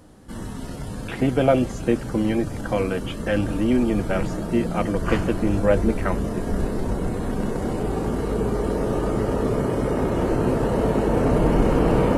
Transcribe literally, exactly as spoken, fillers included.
Cleveland State Community College and Lehigh University are located in Bradley County.